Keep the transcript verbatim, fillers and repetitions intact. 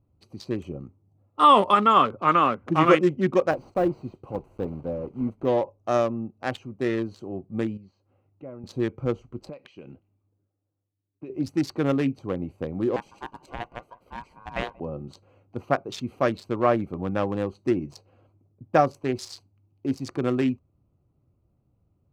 decision. Oh, I know, I know. You've I got, mean... you've got that stasis pod thing there. You've got um, Ashaldir's or Me's guarantee of personal protection. Is this going to lead to anything? We worms. The fact that she faced the Raven when no one else did. Does this? Is this going to lead